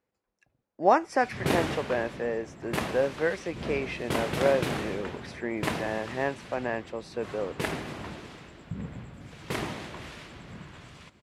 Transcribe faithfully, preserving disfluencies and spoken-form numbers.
One such potential benefit is the diversification of revenue streams and enhanced financial stability.